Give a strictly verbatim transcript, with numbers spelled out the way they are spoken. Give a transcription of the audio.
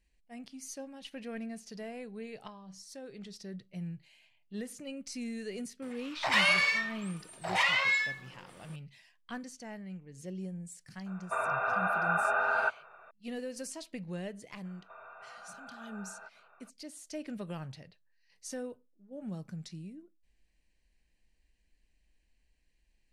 Thank you so much for joining us today. We are so interested in listening to the inspiration behind this topic that we have. I mean, understanding resilience, kindness, and confidence. You know, those are such big words, and sometimes it's just taken for granted. So, warm welcome to you.